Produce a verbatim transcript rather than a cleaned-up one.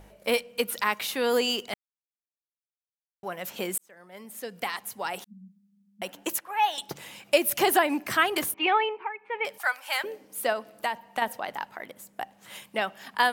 It, it's actually one of his sermons, so that's why he, like, it's great. It's because I'm kind of stealing parts of it from him, so that that's why that part is. But no, um,